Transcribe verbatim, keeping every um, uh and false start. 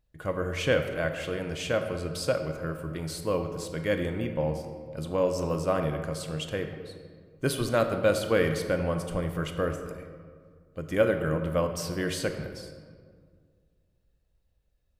to cover her shift, actually, and the chef was upset with her for being slow with the spaghetti and meatballs, as well as the lasagna to customers' tables. This was not the best way to spend one's twenty-first birthday, but the other girl developed severe sickness.